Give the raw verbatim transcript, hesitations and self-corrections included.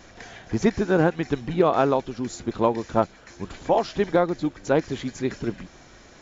Die Sitzenden haben mit dem B A L-Lautenschuss beklagen können und fast im Gegenzug zeigt der Schiedsrichter